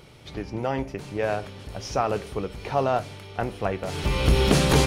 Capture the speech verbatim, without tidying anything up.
It's ninetieth year, a salad full of colour and flavour.